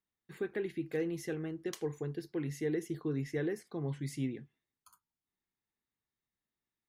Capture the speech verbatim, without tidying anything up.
Fue calificada inicialmente por fuentes policiales y judiciales como suicidio.